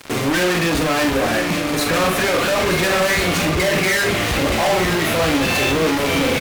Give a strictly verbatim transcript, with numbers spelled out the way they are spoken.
Really designed right. It's gone through a couple of generations to get here, and all your refinements are really moving.